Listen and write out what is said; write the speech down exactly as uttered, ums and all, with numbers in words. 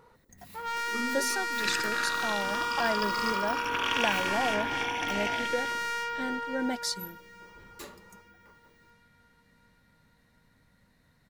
The subdistricts are Iloilo, La Lara, Arequipa, and Remexio.